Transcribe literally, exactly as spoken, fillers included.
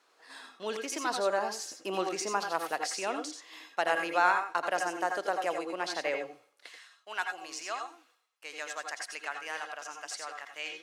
Moltíssimes hores i moltíssimes reflexions per arribar a presentar tot el que avui coneixereu. Una comissió, que ja us vaig explicar el dia de la presentació al cartell,